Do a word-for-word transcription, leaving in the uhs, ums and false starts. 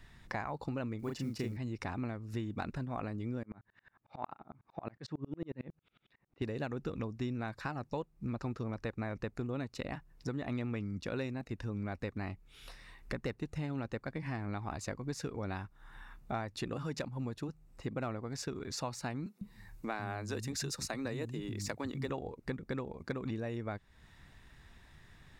cáo không phải là mình có chương trình hay gì cả, mà là vì bản thân họ là những người mà họ họ là cái xu hướng như thế. Thì đấy là đối tượng đầu tiên là khá là tốt, mà thông thường là tệp này là tệp tương đối là trẻ, giống như anh em mình trở lên á, thì thường là tệp này. Cái tệp tiếp theo là tệp các khách hàng là họ sẽ có cái sự gọi là à, chuyển đổi hơi chậm hơn một chút, thì bắt đầu là có cái sự so sánh, và dựa trên sự so sánh đấy á, thì sẽ có những cái độ cái, cái độ cái độ delay và